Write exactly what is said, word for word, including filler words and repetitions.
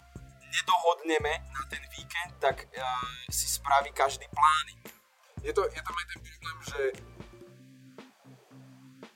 nedohodneme na ten víkend, tak uh, si spraví každý plány. Je to, je tam aj ten problém, že